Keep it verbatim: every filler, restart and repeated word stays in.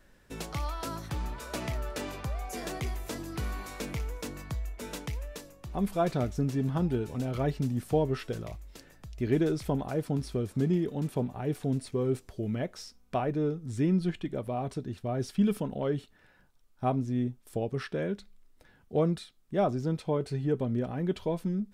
Am Freitag sind sie im Handel und erreichen die Vorbesteller. Die Rede ist vom iPhone zwölf Mini und vom iPhone zwölf Pro Max. Beide sehnsüchtig erwartet. Ich weiß, viele von euch haben sie vorbestellt. Und ja, sie sind heute hier bei mir eingetroffen.